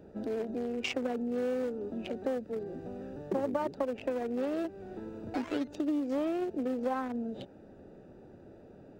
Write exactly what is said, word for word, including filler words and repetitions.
des, des chevaliers du château opposé. Pour battre les chevaliers, on peut utiliser les armes